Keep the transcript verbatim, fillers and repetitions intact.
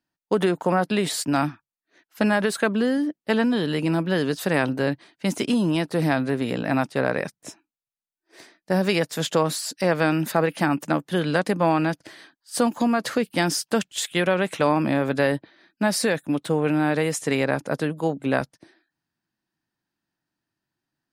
Och du kommer att lyssna. För när du ska bli eller nyligen har blivit förälder finns det inget du hellre vill än att göra rätt. Det här vet förstås även fabrikanterna av prylar till barnet som kommer att skicka en störtskur av reklam över dig när sökmotorerna registrerat att du googlat